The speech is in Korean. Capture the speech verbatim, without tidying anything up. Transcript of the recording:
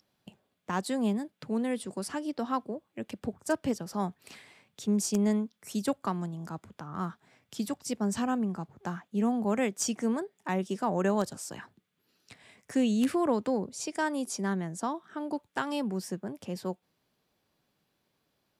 나중에는 돈을 주고 사기도 하고 이렇게 복잡해져서 김 씨는 귀족 가문인가 보다, 귀족 집안 사람인가 보다 이런 거를 지금은 알기가 어려워졌어요. 그 이후로도 시간이 지나면서 한국 땅의 모습은 계속